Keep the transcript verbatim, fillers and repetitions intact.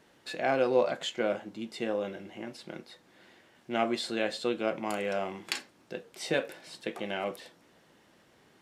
to add a little extra detail and enhancement. And obviously I still got my um, the tip sticking out.